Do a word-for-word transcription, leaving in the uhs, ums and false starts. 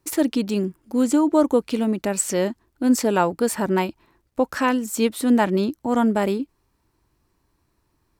सोरगिदिं गुजौ बर्ग किल'मिटारसो ओनसोलाव गोसारनाय पखाल जिब जुनारनि अरनबारि।